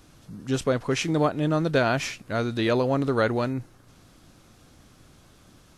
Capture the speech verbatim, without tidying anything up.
just by pushing the button in on the dash, either the yellow one or the red one.